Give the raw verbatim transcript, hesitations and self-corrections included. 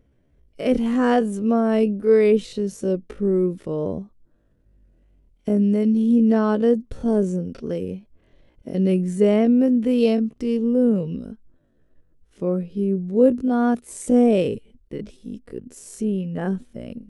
It has my gracious approval." And then he nodded pleasantly and examined the empty loom, for he would not say that he could see nothing.